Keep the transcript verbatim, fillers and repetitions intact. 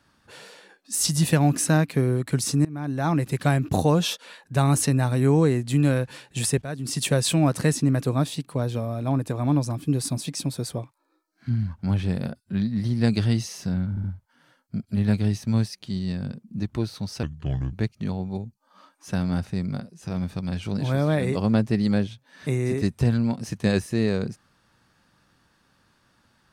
si différent que ça que, que le cinéma. Là, on était quand même proche d'un scénario et d'une, je sais pas, d'une situation très cinématographique, quoi. Genre, là, on était vraiment dans un film de science-fiction ce soir. Mmh. Moi, j'ai Lila Gris, euh, Lila Gris-Moss qui euh, dépose son sac dans le bec du robot. Ça m'a fait, ma, ça va me faire ma journée. Ouais, je ouais, et... remater l'image. Et... C'était tellement, c'était assez. Euh,